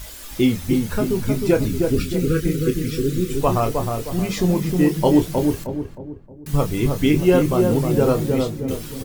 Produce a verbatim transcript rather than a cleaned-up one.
এই বিখ্যাত গির্জাটি পশ্চিমঘাটের একটি সবুজ পাহাড় পাহাড় পুরী সমুদ্রে অবস্থিত, পেরিয়ার বা নদী দ্বারা বেষ্টিত।